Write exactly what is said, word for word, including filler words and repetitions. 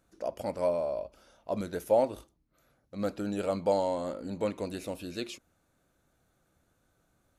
Apprendre à, à me défendre, maintenir un bon, une bonne condition physique.